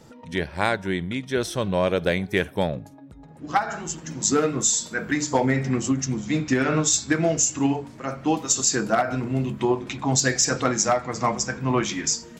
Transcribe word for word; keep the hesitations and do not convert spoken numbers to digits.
de rádio e mídia sonora da Intercom. O rádio nos últimos anos, né, principalmente nos últimos vinte anos, demonstrou para toda a sociedade no mundo todo que consegue se atualizar com as novas tecnologias.